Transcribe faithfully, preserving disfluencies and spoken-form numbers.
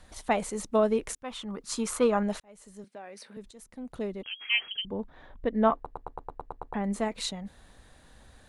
faces bore the expression which you see on the faces of those who have just concluded but not transaction.